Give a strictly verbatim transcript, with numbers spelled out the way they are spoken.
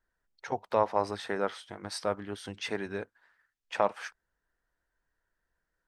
Çok daha fazla şeyler sunuyor. Mesela biliyorsun Chery'de çarpış